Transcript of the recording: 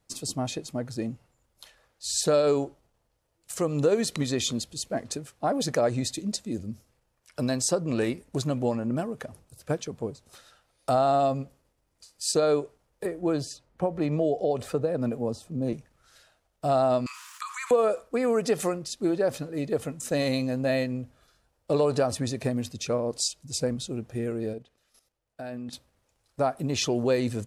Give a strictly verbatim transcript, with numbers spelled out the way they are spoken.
for Smash Hits magazine. So, from those musicians' perspective, I was a guy who used to interview them, and then suddenly was number one in America with the Pet Shop Boys. Um, so it was probably more odd for them than it was for me. Um, but we were we were a different, we were definitely a different thing, and then a lot of dance music came into the charts at the same sort of period, and that initial wave of